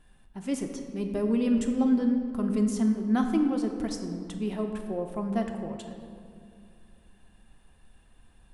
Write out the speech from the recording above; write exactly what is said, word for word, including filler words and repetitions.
A visit made by William to London convinced him that nothing was at present to be hoped for from that quarter.